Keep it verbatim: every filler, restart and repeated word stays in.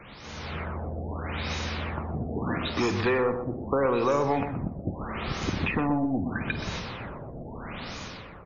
Good there, fairly level. Turn right.